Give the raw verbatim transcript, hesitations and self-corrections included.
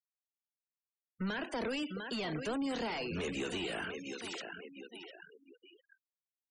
Marta Ruiz y Antonio Ray. Mediodía, mediodía, mediodía.